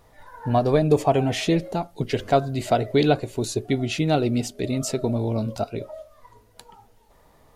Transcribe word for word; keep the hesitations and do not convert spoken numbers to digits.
Ma dovendo fare una scelta, ho cercato di fare quella che fosse più vicina alle mie esperienze come volontario.